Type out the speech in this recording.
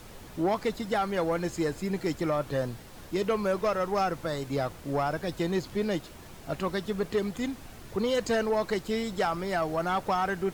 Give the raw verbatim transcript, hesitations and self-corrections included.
woke chi jam ya wone siasini ke chiloten yedo me goro war pe dia war ka chen spinach atoka chi betemtin kuni eten woke chi jam ya wona kware